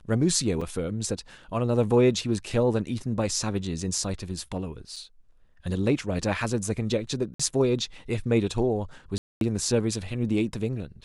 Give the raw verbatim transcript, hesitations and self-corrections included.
Ramusio affirms that on another voyage he was killed and eaten by savages in sight of his followers. And a late writer hazards the conjecture that this voyage, if made at all, was made in the service of Henry the Eighth of England.